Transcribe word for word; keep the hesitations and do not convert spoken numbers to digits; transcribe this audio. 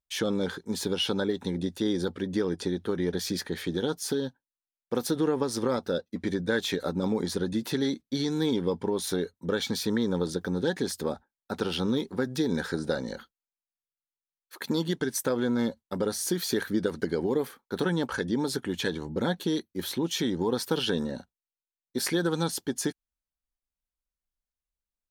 запрещенных несовершеннолетних детей за пределы территории Российской Федерации, процедура возврата и передачи одному из родителей и иные вопросы брачно-семейного законодательства отражены в отдельных изданиях. В книге представлены образцы всех видов договоров, которые необходимо заключать в браке и в случае его расторжения. Исследована специфика